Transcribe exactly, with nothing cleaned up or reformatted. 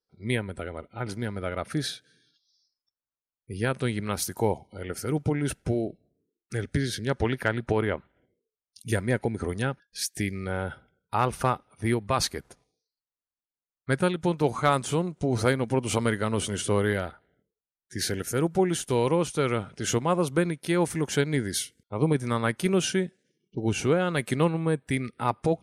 μία μεταγρα... άλλης μία μεταγραφής για τον γυμναστικό Ελευθερούπολης, που ελπίζει σε μια πολύ καλή πορεία για μία ακόμη χρονιά στην Α δύο μπάσκετ. Μετά λοιπόν τον Χάντσον, που θα είναι ο πρώτος Αμερικανός στην ιστορία της Ελευθερούπολης, στο ρόστερ της ομάδας μπαίνει και ο Φιλοξενίδης. Να δούμε την ανακοίνωση του Γουσουέ. Ανακοινώνουμε την απόκτηση